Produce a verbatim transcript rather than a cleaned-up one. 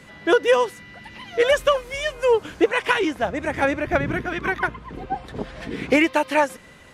Meu Deus! Eles estão vindo! Vem pra cá, Isa! Vem pra cá, vem pra cá, vem pra cá, vem pra cá! Ele tá trazendo...